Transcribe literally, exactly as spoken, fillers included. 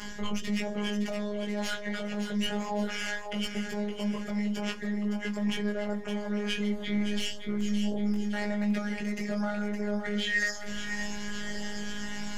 considerare come si un elemento di critica, ma